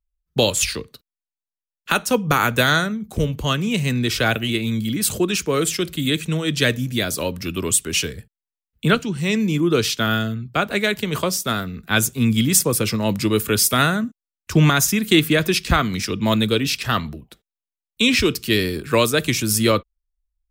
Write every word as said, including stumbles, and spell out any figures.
باز شد. حتی بعداً کمپانی هند شرقی انگلیس خودش باعث شد که یک نوع جدیدی از آبجو درست بشه. اینا تو هند نیرو داشتن، بعد اگر که میخواستن از انگلیس واسهشون آبجو بفرستن، تو مسیر کیفیتش کم میشد، ماندگاریش کم بود. این شد که رازکشو زیاد